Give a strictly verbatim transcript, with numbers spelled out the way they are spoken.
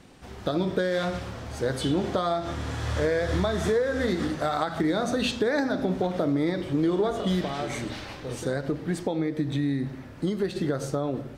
Tá no T E A, certo? Se não tá, é, mas ele, a, a criança externa comportamentos neuroatípicos, certo? Principalmente de investigação